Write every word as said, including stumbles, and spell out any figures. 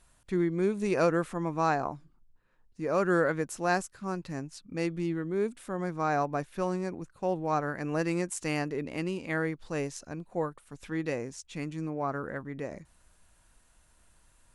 To remove the odor from a vial. The odor of its last contents may be removed from a vial by filling it with cold water and letting it stand in any airy place uncorked for three days, changing the water every day.